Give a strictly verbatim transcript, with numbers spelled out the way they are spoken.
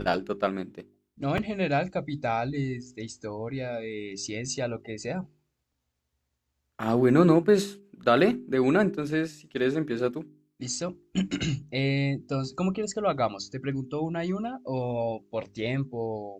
Total, totalmente. No, en general, capitales, de historia, de ciencia, lo que sea. Ah, bueno, no, pues dale, de una, entonces si quieres empieza tú. ¿Listo? Eh, entonces, ¿cómo quieres que lo hagamos? ¿Te pregunto una y una o por tiempo?